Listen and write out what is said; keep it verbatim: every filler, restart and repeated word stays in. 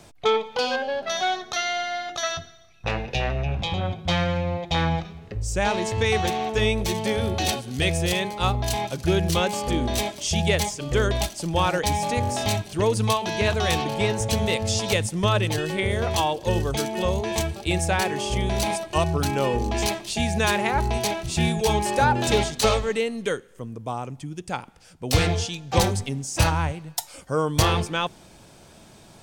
Sally's favorite thing to do is mixing up a good mud stew. She gets some dirt, some water and sticks, throws them all together and begins to mix. She gets mud in her hair, all over her clothes, inside her shoes, up her nose. She's not happy, she won't stop till she's covered in dirt from the bottom to the top. But when she goes inside, her mom's mouth